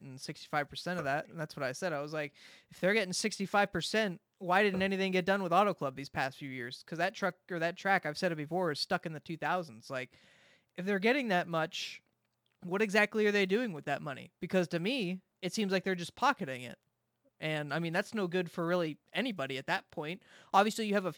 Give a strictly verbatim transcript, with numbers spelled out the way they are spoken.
getting sixty-five percent of that. And that's what I said. I was like, if they're getting sixty-five percent, why didn't anything get done with Auto Club these past few years? Because that truck or that track, I've said it before, is stuck in the two thousands. Like, if they're getting that much, what exactly are they doing with that money? Because to me, it seems like they're just pocketing it. And, I mean, that's no good for really anybody at that point. Obviously, you have a